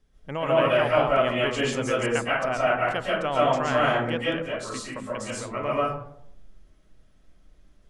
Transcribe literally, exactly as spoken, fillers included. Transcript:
In order to help out the ambitions of his appetite, I kept on trying to get the first from Miss Willella.